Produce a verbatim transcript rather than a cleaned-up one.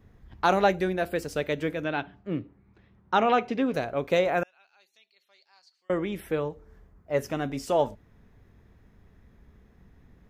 I don't like doing that fist. It's like I drink and then I, mm. I don't like to do that, okay? And then I think if I ask for a refill, it's gonna be solved.